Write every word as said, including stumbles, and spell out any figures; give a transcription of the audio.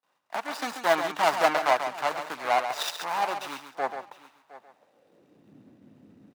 Ever since then, Utah's Democrats have tried to figure out a strategy for